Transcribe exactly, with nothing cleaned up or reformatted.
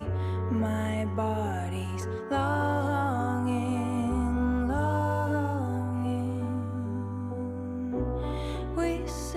My body's longing, longing. We